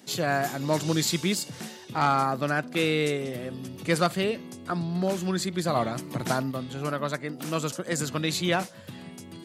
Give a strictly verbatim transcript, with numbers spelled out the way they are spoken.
en molts municipis, eh, donat que, que es va fer en molts municipis alhora. Per tant, doncs, és una cosa que no es, es desconeixia